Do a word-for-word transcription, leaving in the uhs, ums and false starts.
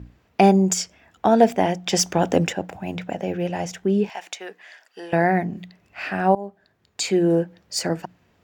And all of that just brought them to a point where they realized we have to learn how to survive